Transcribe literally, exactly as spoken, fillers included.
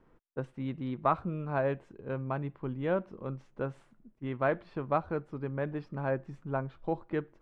dass die die Wachen halt äh, manipuliert und dass die weibliche Wache zu dem männlichen halt diesen langen Spruch gibt,